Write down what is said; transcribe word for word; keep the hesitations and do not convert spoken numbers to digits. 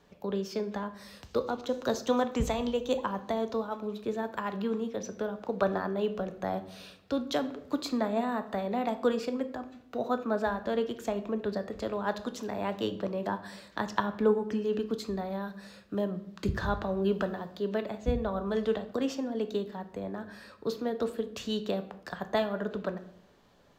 Decoration था। तो अब जब कस्टमर डिज़ाइन लेके आता है तो आप उसके साथ आर्ग्यू नहीं कर सकते और आपको बनाना ही पड़ता है। तो जब कुछ नया आता है ना डेकोरेशन में, तब बहुत मज़ा आता है और एक एक्साइटमेंट हो जाता है, चलो आज कुछ नया केक बनेगा, आज आप लोगों के लिए भी कुछ नया मैं दिखा पाऊँगी बना के। बट ऐसे नॉर्मल जो डेकोरेशन वाले केक आते हैं ना, उसमें तो फिर ठीक है, आता है ऑर्डर तो बना